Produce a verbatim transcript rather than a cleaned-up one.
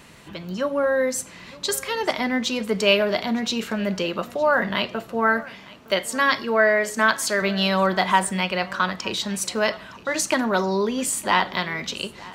even yours, just kind of the energy of the day or the energy from the day before or night before that's not yours, not serving you, or that has negative connotations to it. We're just gonna release that energy.